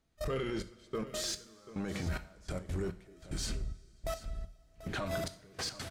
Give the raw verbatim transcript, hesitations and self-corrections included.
Predators don't sit around making hot type rib cases. Conquered